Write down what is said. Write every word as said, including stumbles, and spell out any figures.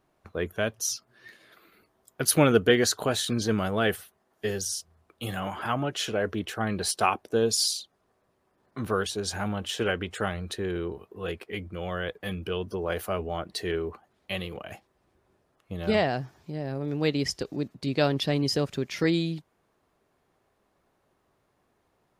Like that's that's one of the biggest questions in my life is, you know, how much should I be trying to stop this versus how much should I be trying to like ignore it and build the life I want to anyway? You know? Yeah, yeah. I mean, where do you st- do you go and chain yourself to a tree?